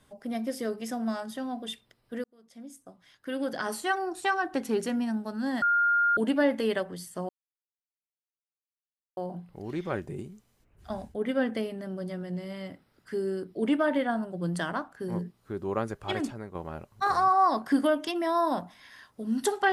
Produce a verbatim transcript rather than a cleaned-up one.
그냥 계속 여기서만 수영하고 싶어. 그리고 재밌어. 그리고 아 수영 수영할 때 제일 재밌는 거는 오리발데이라고 있어. 어, 오리발데이? 어, 오리발데이는 뭐냐면은 그 오리발이라는 거 뭔지 알아? 어, 그 그 노란색 발에 끼는 차는 거 말, 어, 거야? 어, 그걸 끼면 엄청